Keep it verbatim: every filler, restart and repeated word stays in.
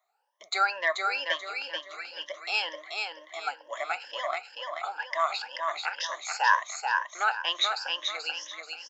During their during breathing, their breathing, breathe, breathe in, in, and like, what am I feeling? What am I feeling? Oh my gosh, oh my gosh, I'm actually sad, sad, not anxious, anxious, release, release.